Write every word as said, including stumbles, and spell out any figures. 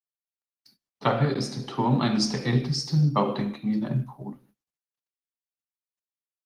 Daher ist der Turm eines der ältesten Baudenkmäler in Polen.